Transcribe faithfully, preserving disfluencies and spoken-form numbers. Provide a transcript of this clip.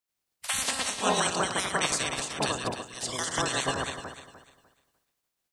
One rental property is